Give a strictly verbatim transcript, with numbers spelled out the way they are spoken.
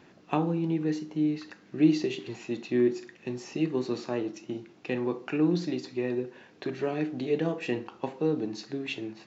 our universities research institutes and civil society can work closely together to drive the adoption of urban solutions